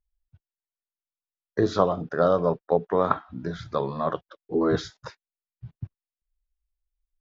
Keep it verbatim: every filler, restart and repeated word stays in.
És a l'entrada del poble des del nord-oest.